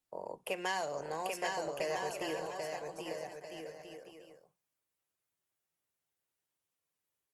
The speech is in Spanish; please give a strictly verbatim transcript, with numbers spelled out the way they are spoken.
o quemado, ¿no? Quemado, o sea, como que derretido, derretido, derretido, derretido.